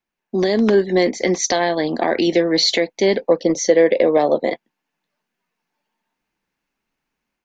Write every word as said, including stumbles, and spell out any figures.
Limb movements and styling are either restricted or considered irrelevant.